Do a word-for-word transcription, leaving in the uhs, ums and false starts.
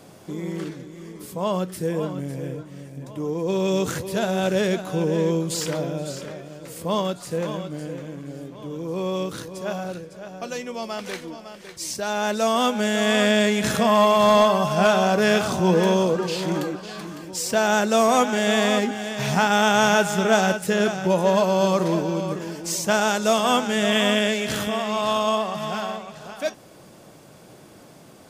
فاطمه دختر کوثر، فاطمه دختر. حالا اینو با من بگو. سلام ای خواهر خورشید، سلام ای حضرت بارون، سلام ای خواهر.